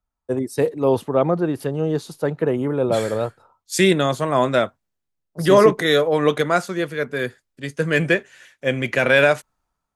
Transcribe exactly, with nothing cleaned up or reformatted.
De dise- los programas de diseño y eso está increíble, la verdad. Sí, no, son la onda. Sí, Yo sí. lo que, o lo que más odié, fíjate, tristemente, en mi carrera